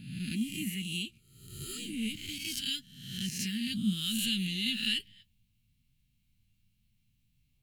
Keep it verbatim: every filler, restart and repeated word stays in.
ذریعے اچانک معاوضہ ملنے پر